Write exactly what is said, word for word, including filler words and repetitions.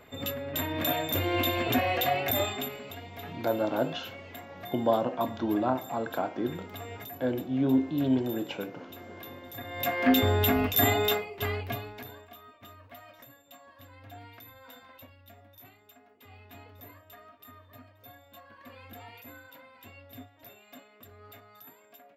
Ganaraj, Umar Abdullah Al-Khatib, and Yu Yiming Richard.